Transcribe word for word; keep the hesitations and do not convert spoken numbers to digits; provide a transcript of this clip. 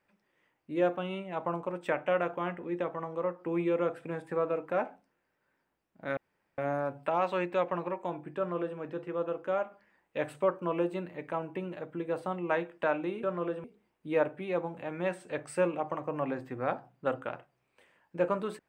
या पई आपणकर चार्टर्ड अकाउंट विथ आपणकर टू इयर एक्सपीरियंस थिबा दरकार ता सहित आपणकर कंप्यूटर नॉलेज मध्ये थिबा दरकार expert knowledge in accounting application like tally knowledge ERP एवं एमएस एक्सेल आपणकर नॉलेज थिबा दरकार। देखंतु